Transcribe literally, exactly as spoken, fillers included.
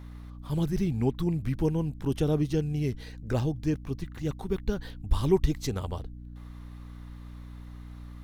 আমাদের এই নতুন বিপণন প্রচারাভিযান নিয়ে গ্রাহকদের প্রতিক্রিয়া খুব একটা ভালো ঠেকছে না আমার।